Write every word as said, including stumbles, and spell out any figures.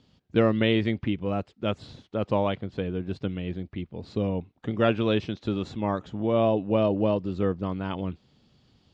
they're amazing people. That's that's that's all I can say. They're just amazing people. So congratulations to the Smarks. Well, well, well deserved on that one.